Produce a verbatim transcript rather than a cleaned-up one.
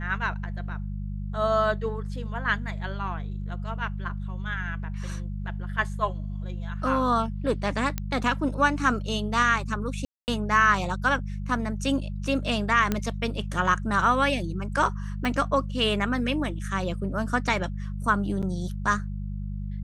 นะแบบอาจจะแบบเออดูชิมว่าร้านไหนอร่อยแล้วก็แบบรับเขามาแบบเป็นแบบราคาส่งอะไรอย่างเงี้ยเอค่ะอหรือแต่ถ้าแต่ถ้าคุณอ้วนทำเองได้ทำลูกชิ้นเองได้แล้วก็แบบทำน้ำจิ้มจิ้มเองได้มันจะเป็นเอกลักษณ์นะอ้อว่าอย่างนี้มันก็มันก็โอเคนะมันไม่เหมือนใครอะคุณอ้วนเข้าใจแบบความยูนิคปะ